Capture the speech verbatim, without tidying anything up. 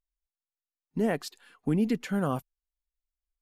Next, we need to turn off